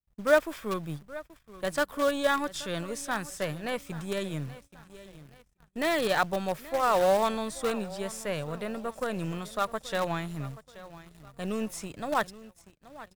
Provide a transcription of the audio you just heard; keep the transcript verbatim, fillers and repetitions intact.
Brefufuro bi. Gata kro yi aho kire no esanse na afidie yin. Na ye abomofo a wo no nso anigye se wo de no bekọ animu no so akọkire wan hene. Enu nti na wa